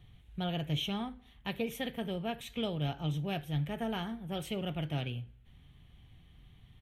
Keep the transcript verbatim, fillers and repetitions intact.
Malgrat això, aquell cercador va excloure els webs en català del seu repertori.